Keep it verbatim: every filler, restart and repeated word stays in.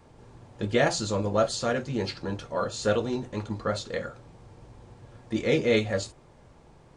The gases on the left side of the instrument are acetylene and compressed air. The A A has